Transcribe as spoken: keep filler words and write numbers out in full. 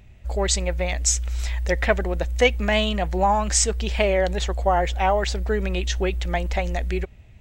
coursing events. They're covered with a thick mane of long silky hair, and this requires hours of grooming each week to maintain that beautiful